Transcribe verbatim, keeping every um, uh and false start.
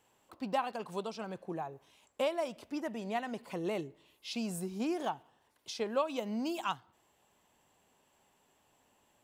הקפידה רק על כבודו של המקולל, אלא הקפידה בעניין המקלל, שהזהירה שלא יניע